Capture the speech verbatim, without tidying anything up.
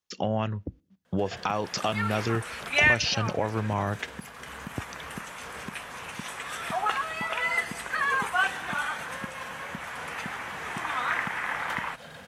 on without another yeah. question or remark.